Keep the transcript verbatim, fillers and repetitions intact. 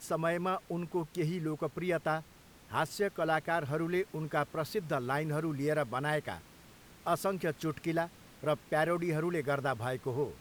समयमा उनको केही लोकप्रियता हास्य कलाकारहरूले उनका प्रसिद्ध लाइनहरू लिएर बनाएका असङ्ख्य चुट्किला र प्यारोडीहरूले गर्दा भएको हो।